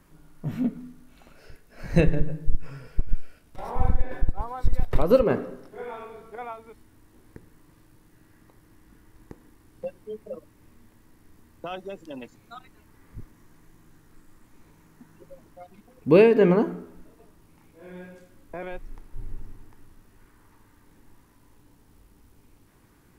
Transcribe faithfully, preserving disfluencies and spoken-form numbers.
Hazır mı? Gel hazır. Daha gelsin. Bu evde mi lan? Evet. Evet.